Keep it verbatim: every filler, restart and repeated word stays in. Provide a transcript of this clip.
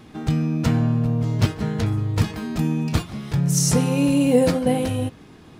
ceiling